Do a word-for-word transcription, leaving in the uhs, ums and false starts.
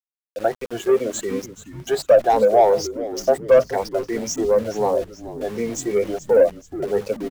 making this radio series just by Danny Wallace, first broadcast on B B C London Live and B B C Radio four, and later